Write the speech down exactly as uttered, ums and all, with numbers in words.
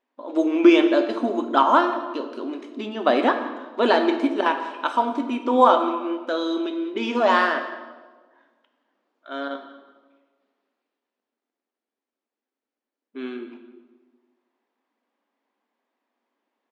vùng miền ở cái khu vực đó, kiểu kiểu mình thích đi như vậy đó. Với lại mình thích là à, không thích đi tour, mình từ mình đi thôi à. à. Ừ.